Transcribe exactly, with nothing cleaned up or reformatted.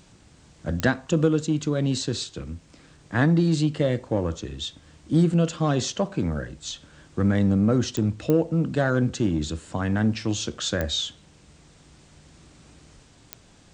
Adaptability to any system and easy care qualities, even at high stocking rates, remain the most important guarantees of financial success.